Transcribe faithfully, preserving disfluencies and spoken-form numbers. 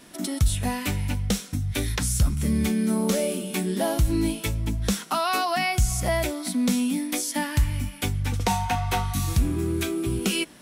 To try something in the way you love me always settles me inside.